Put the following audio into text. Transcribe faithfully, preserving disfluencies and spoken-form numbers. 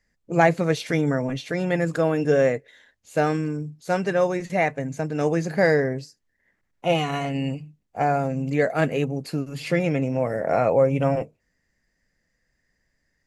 life of a streamer. When streaming is going good, some something always happens, something always occurs, and um you're unable to stream anymore, uh, or you don't